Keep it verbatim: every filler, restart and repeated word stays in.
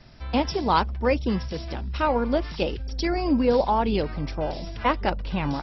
anti-lock braking system, power liftgate, steering wheel audio controls, backup camera,